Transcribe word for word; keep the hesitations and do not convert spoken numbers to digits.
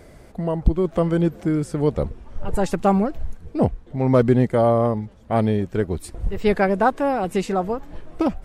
Cum am putut, am venit să votăm. Ați așteptat mult? Nu, mult mai bine ca anii trecuți. De fiecare dată ați ieșit la vot? Da.